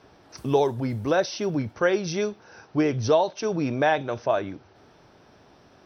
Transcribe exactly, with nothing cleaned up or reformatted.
Lord, we bless you, we praise you, we exalt you, we magnify you.